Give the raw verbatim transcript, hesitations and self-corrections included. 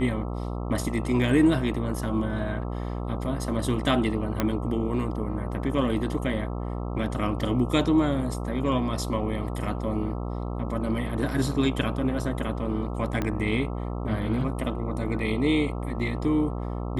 yang masih ditinggalin lah gitu kan sama apa sama Sultan gitu kan, Hamengkubuwono tuh. Nah tapi kalau itu tuh kayak nggak terlalu terbuka tuh Mas. Tapi kalau Mas mau yang keraton apa namanya, ada ada satu lagi keraton yang asal keraton Kota Gede. Nah ini keraton Kota Gede ini dia tuh